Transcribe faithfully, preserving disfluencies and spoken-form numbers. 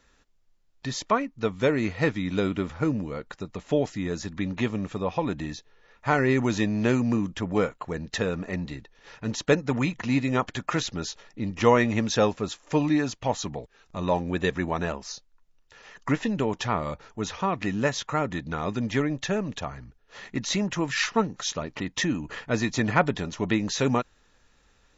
Despite the very heavy load of homework that the fourth years had been given for the holidays, Harry was in no mood to work when term ended, and spent the week leading up to Christmas enjoying himself as fully as possible, along with everyone else. Gryffindor Tower was hardly less crowded now than during term time. It seemed to have shrunk slightly, too, as its inhabitants were being so much